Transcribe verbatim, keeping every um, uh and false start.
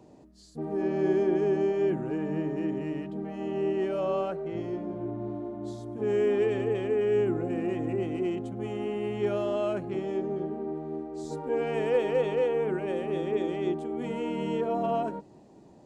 Spirit, we are here. Spirit, we are here. Spirit, we are here.